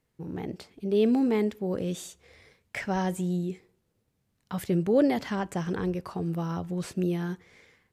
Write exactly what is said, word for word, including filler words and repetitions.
Moment. In dem Moment, wo ich quasi auf dem Boden der Tatsachen angekommen war, wo es mir